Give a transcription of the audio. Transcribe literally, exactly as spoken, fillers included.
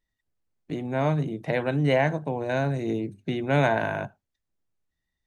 Phim đó thì theo đánh giá của tôi á thì phim đó là